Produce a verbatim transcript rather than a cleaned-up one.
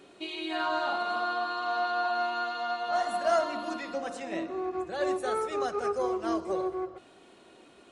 I ja. Aj zdravi budi domaćine, zdravica svima tako naokolo.